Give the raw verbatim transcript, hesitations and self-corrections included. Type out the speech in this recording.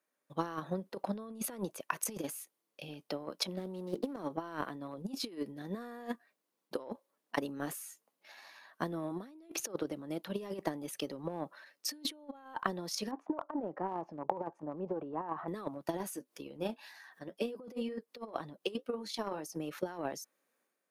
は、ほんとこのに、さんにち暑いです。えっと、ちなみに今は、あの、にじゅうななどあります。あの、前のエピソードでもね、取り上げたんですけども、通常は、あの、しがつの雨が、その、ごがつの緑や花をもたらすっていうね、あの、英語で言うと、あの、April showers May flowers